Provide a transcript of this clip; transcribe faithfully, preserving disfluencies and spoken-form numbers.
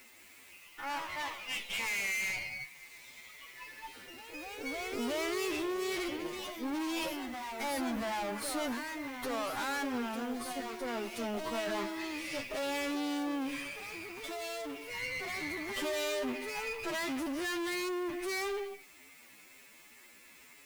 sotto hanno sepolto ancora ehm, che praticamente